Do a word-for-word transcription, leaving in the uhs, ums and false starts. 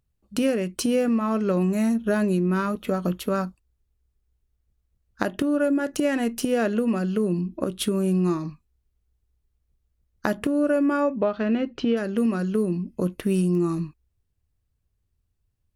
Diere tye ma olunge rangi ma ocwak ocwak. Ature ma tyene tye alum alum ocung i ngom. Ature ma obokene tye alum alum otwi i ngom.